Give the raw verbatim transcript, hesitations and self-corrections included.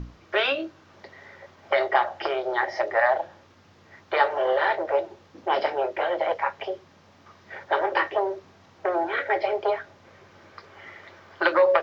yang kakinya segar, dia melan ben ngajak minggal dari kaki, namun kaki punya ngajain dia. Lego